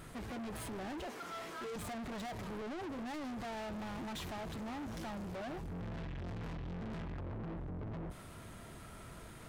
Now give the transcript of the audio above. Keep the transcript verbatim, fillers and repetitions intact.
A Medicilândia. Esse é um projeto longo, né? Ainda o asfalto não tão bom.